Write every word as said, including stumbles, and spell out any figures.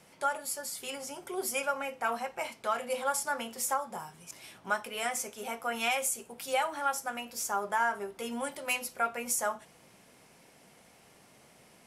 dos seus filhos e inclusive aumentar o repertório de relacionamentos saudáveis. Uma criança que reconhece o que é um relacionamento saudável tem muito menos propensão